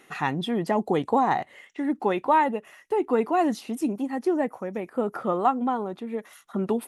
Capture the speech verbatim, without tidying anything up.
韩剧叫《鬼怪》，就是鬼怪的对鬼怪的取景地，它就在魁北克，可浪漫了，就是很多